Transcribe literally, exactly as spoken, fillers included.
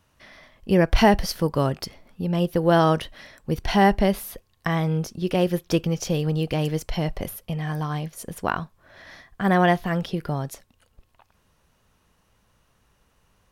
You're a purposeful God. You made the world with purpose, and you gave us dignity when you gave us purpose in our lives as well. And I want to thank you, God.